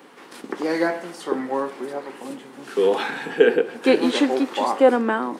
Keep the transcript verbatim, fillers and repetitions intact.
Yeah, I got this from work. We have a bunch of them. Cool. get, you should get, just get them out.